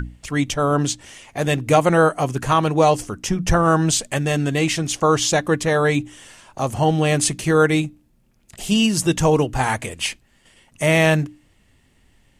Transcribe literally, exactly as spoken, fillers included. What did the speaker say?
three terms, and then governor of the Commonwealth for two terms, and then the nation's first secretary of Homeland Security. He's the total package. And